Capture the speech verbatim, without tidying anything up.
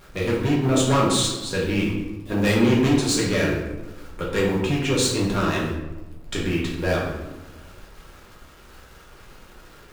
They have beaten us once, said he, and they may beat us again, but they will teach us in time to beat them.